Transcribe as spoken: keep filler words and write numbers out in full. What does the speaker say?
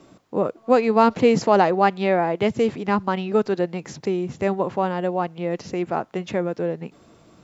work work in one place for like one year right then save enough money go to the next place then work for another one year to save up then travel to the next